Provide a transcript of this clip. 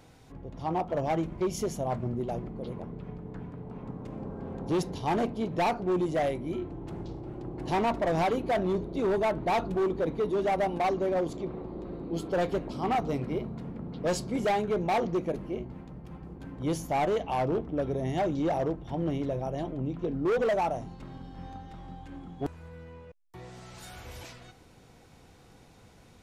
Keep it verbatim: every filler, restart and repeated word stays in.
तो थाना प्रभारी कैसे शराबबंदी लागू करेगा? जिस थाने की डाक बोली जाएगी, थाना प्रभारी का नियुक्ति होगा डाक बोल करके, जो ज्यादा माल देगा उसकी उस तरह के थाना देंगे, एसपी जाएंगे माल दे करके। ये सारे आरोप लग रहे हैं, और ये आरोप हम नहीं लगा रहे हैं, उन्हीं के लोग लगा रहे हैं।